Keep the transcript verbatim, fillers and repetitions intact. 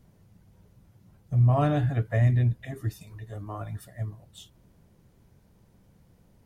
The miner had abandoned everything to go mining for emeralds.